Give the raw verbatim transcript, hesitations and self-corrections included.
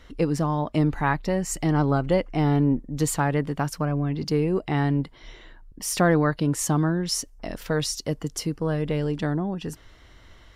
It was all in practice, and I loved it and decided that that's what I wanted to do, and started working summers, first at the Tupelo Daily Journal, which is